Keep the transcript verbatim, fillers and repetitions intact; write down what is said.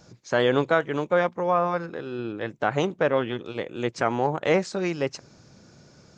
O sea, yo nunca, yo nunca había probado el, el, el Tajín, pero yo- le, le echamos eso y le echamos